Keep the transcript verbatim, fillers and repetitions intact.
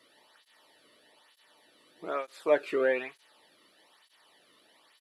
Well, it's fluctuating.